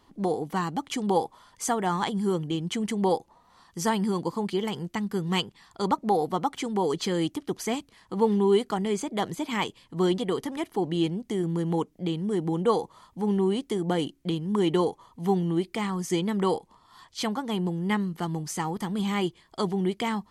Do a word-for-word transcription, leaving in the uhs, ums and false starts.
Bộ và Bắc Trung Bộ, sau đó ảnh hưởng đến Trung Trung Bộ. Do ảnh hưởng của không khí lạnh tăng cường mạnh, ở Bắc Bộ và Bắc Trung Bộ trời tiếp tục rét, vùng núi có nơi rét đậm rét hại với nhiệt độ thấp nhất phổ biến từ mười một đến mười bốn độ, vùng núi từ bảy đến mười độ, vùng núi cao dưới năm độ. Trong các ngày mùng năm và mùng sáu tháng mười hai, ở vùng núi cao,